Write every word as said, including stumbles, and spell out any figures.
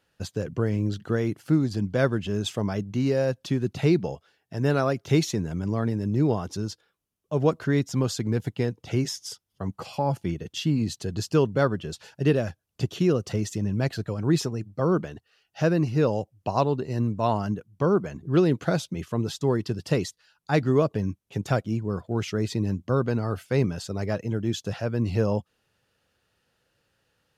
that brings great foods and beverages from idea to the table. And then I like tasting them and learning the nuances of what creates the most significant tastes, from coffee to cheese to distilled beverages. I did a tequila tasting in Mexico, and recently bourbon, Heaven Hill bottled in bond bourbon, really impressed me from the story to the taste. I grew up in Kentucky, where horse racing and bourbon are famous, and I got introduced to Heaven Hill